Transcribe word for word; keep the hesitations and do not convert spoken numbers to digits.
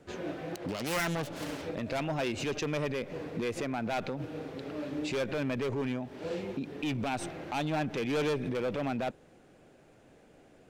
Ya llevamos, entramos a dieciocho meses de, de ese mandato, ¿cierto?, en el mes de junio, y, y más años anteriores del otro mandato.